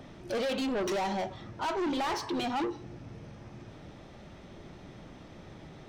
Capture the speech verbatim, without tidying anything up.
Ready हो गया है। अब लास्ट में हम